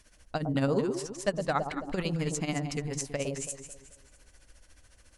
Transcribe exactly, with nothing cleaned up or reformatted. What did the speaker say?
"A nose?" said the doctor, putting his hand to his face.